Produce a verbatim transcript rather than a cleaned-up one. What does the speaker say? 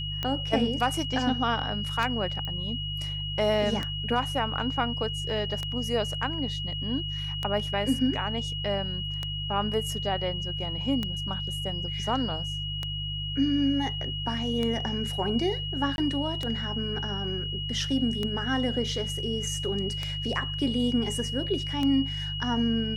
Ähm, Okay, was ich dich äh, nochmal ähm, fragen wollte, Anni, ähm, ja. du hast ja am Anfang kurz äh, das Busios angeschnitten, aber ich weiß Mhm. gar nicht, ähm, warum willst du da denn so gerne hin? Was macht es denn so besonders? Hm, weil, ähm, Freunde waren dort und haben, ähm, beschrieben, wie malerisch es ist und wie abgelegen. Es ist wirklich kein, ähm